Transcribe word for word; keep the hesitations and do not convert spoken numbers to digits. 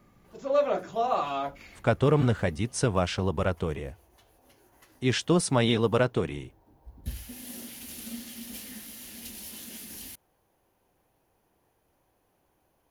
в котором находится ваша лаборатория. И что с моей лабораторией?